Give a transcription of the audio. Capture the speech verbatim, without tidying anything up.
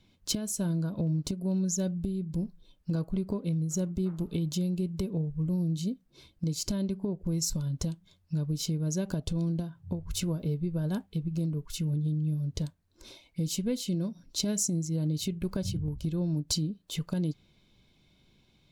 kyasanga omuti gw'omuzabbiibu nga kuliko emizabbiibu egyengedde obulungi ne kitandika okweswanta nga bwe kyebaza Katonda okukiwa ebibala ebigenda okukiwonya ennyonta. Ekibe kino kyasinzira ne kidduka kibuukira omuti kyokka ne